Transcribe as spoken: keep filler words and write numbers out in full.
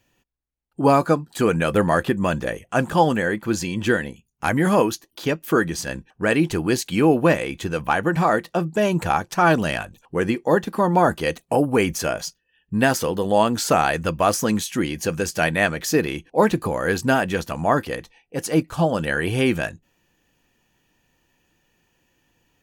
Welcome to another Market Monday on Culinary Cuisine Journey. I'm your host, Kip Ferguson, ready to whisk you away to the vibrant heart of Bangkok, Thailand, where the Orticore Market awaits us. Nestled alongside the bustling streets of this dynamic city, Orticore is not just a market, it's a culinary haven.